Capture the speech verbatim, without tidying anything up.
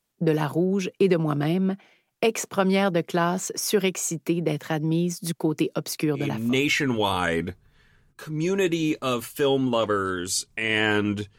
de la Rouge et de moi-même, ex-première de classe surexcitée d'être admise du côté obscur de la force. Nationwide community of film lovers and